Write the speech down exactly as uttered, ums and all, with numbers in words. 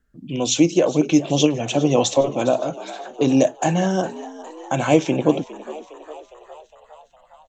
نظرتي او وجهه نظري، مش عارف هي وصلت ولا لا. اللي انا انا عارف ان برضه